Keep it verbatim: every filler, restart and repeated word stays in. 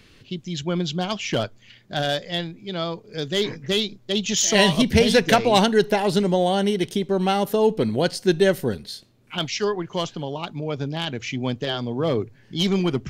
keep these women's mouths shut. Uh, and, you know, they they they just saw. And he a pays a couple of hundred thousand to Melania to keep her mouth open. What's the difference? I'm sure it would cost them a lot more than that if she went down the road. Even with a